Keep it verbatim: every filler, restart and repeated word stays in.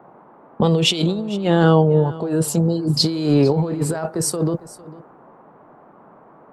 Uma nojeirinha, uma coisa assim meio de horrorizar a pessoa do